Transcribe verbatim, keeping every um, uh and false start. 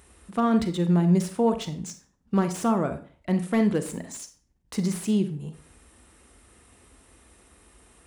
advantage of my misfortunes, my sorrow and friendlessness, to deceive me.